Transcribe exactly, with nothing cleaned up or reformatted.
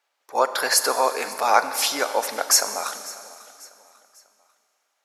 Bordrestaurant im Wagen vier aufmerksam machen.